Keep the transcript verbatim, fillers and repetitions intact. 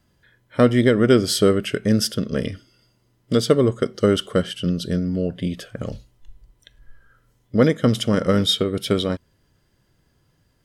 How do you get rid of the servature instantly? Let's have a look at those questions in more detail. When it comes to my own servitors, I